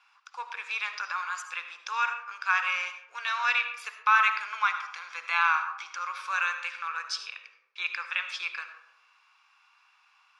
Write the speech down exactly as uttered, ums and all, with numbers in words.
cu o privire întotdeauna spre viitor, în care uneori se pare că nu mai putem vedea viitorul fără tehnologie, fie că vrem, fie că nu.